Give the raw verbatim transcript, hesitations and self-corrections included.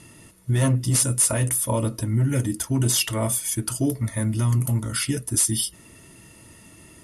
Während dieser Zeit forderte Müller die Todesstrafe für Drogenhändler und engagierte sich